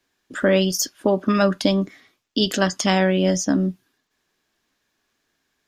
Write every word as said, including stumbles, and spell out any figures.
praised for promoting egalitarianism.